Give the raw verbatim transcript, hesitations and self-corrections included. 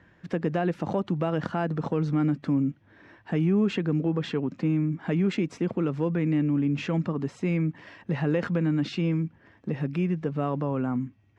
אגדה לפחות עובר אחד בכל זמן נתון. היו שגמרו בשירותים, היו שהצליחו לבוא בינינו, לנשום פרדסים, להלך בין אנשים, להגיד דבר בעולם.